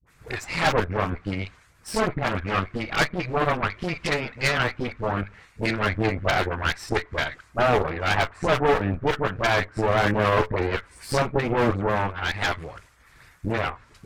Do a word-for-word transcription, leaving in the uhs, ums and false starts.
is have a drum key, some kind of drum key. I keep one on my keychain and I keep one in my gig bag or my stick bag. Always, I have several in different bags so I know, okay, if something goes wrong, I have one. Now,